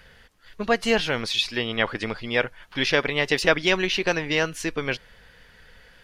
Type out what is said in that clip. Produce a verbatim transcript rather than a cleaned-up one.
Мы поддерживаем осуществление необходимых мер, включая принятие всеобъемлющей конвенции по международному